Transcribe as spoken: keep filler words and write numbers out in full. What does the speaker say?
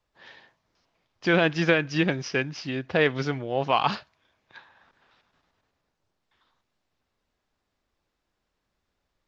就算计算机很神奇，它也不是魔法。